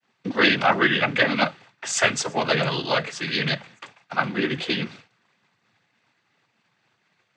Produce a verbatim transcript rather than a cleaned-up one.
really, I really am getting a sense of what they're going to look like as a unit, and I'm really keen.